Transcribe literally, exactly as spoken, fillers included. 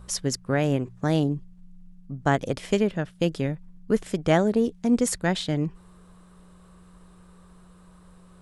This was gray and plain, but it fitted her figure with fidelity and discretion.